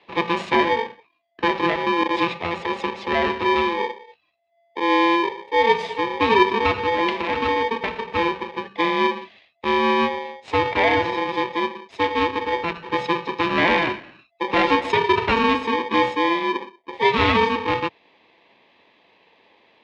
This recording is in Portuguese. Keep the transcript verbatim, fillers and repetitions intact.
Atenção, controle de espaço sexual. Isso, são casos de se tornar. A gente sempre faz isso, isso, feliz.